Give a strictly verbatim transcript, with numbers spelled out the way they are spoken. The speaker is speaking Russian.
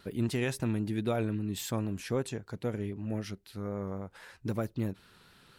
интересном индивидуальном инвестиционном счете, который может давать мне